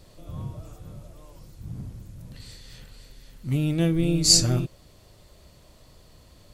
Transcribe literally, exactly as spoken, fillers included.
Minavisa